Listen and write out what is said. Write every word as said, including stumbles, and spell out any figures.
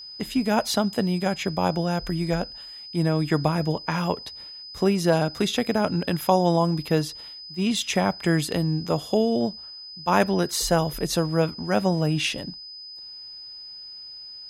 if you got something, you got your Bible app or you got, you know, your Bible out, please, uh, please check it out and, and follow along, because these chapters and the whole Bible itself, it's a re- revelation.